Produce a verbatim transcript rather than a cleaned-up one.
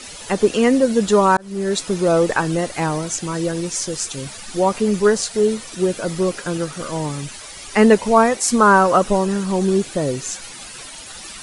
At the end of the drive nearest the road, I met Alice, my youngest sister, walking briskly with a book under her arm, and a quiet smile upon her homely face.